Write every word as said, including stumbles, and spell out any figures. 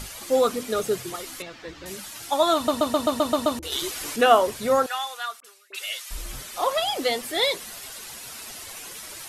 full of hypnosis life fanfiction. All of me. No, you're not allowed to read it. Oh, hey, Vincent!